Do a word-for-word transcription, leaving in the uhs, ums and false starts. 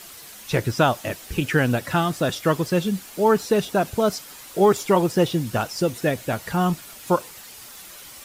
Check us out at patreon.com slash struggle session or sesh.plus or struggle session dot substack dot com for